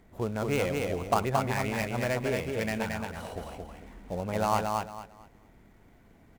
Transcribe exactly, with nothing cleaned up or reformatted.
คุณนะพี่โอ้โหตอนที่ทำงานนี้เนี่ยถ้าไม่ได้พี่ช่วยแนะนำโอ้โหผมว่าไม่รอด